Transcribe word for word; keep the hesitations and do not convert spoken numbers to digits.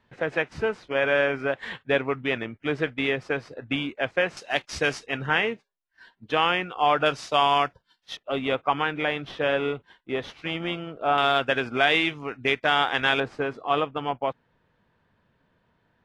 F S access, whereas uh, there would be an implicit D S S, D F S access in Hive. Join, order, sort, uh, your command line shell, your streaming, uh, that is live data analysis, all of them are possible.